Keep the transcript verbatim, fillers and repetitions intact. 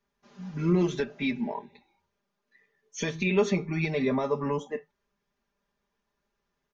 Blues de Piedmont. Su estilo se incluye en el llamado blues de Piedmont.